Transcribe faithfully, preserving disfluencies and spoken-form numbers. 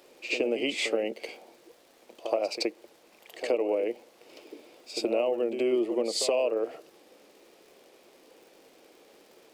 in the heat shrink plastic cutaway. So now what we're going to do is we're going to solder